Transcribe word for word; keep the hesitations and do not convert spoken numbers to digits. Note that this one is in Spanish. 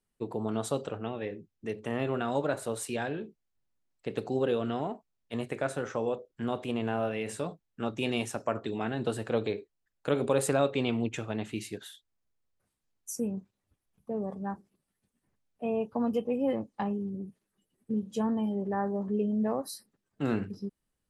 tú como nosotros, ¿no? De, de tener una obra social que te cubre o no. En este caso el robot no tiene nada de eso, no tiene esa parte humana, entonces creo que, creo que por ese lado tiene muchos beneficios. Sí, de verdad. Eh, como yo te dije, hay millones de lados lindos mm. y